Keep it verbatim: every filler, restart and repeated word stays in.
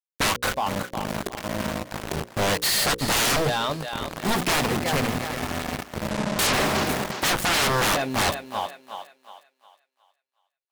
Fuck. Right, sit down. Down, down. You've got to be kidding me. Them up, up, up.